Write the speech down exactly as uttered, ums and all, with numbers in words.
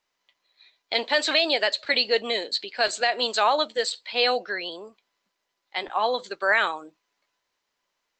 In Pennsylvania, that's pretty good news, because that means all of this pale green and all of the brown